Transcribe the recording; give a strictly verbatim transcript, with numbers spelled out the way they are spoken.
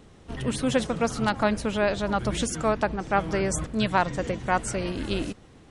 Usłyszeć po prostu na końcu, że, że no to wszystko tak naprawdę jest niewarte tej pracy i, i